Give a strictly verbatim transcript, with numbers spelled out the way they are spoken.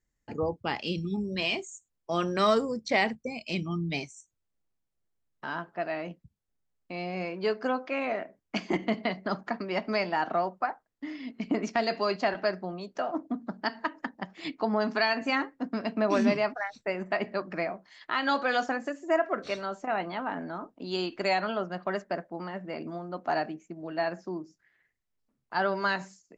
ropa en un mes o no ducharte en un mes? Ah, caray. Eh, yo creo que no cambiarme la ropa. Ya le puedo echar perfumito. Como en Francia, me volvería francesa, yo creo. Ah, no, pero los franceses era porque no se bañaban, ¿no? Y crearon los mejores perfumes del mundo para disimular sus aromas